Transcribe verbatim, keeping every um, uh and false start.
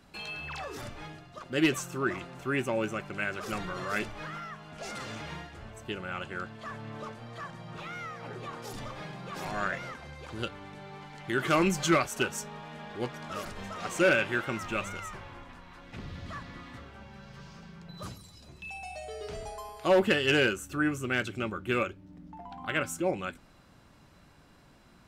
Maybe it's three. Three is always like the magic number, right? Let's get him out of here. Alright. Here comes justice. What? Uh, I said, here comes justice. Oh, okay, it is. Three was the magic number. Good. I got a skull knife.